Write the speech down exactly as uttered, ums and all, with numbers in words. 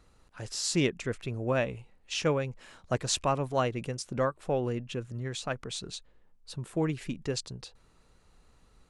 I see it drifting away, showing like a spot of light against the dark foliage of the near cypresses, some forty feet distant.